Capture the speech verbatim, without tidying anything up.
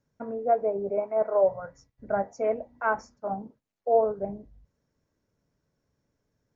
amiga de Irene Roberts, Rachel Ashton Holden.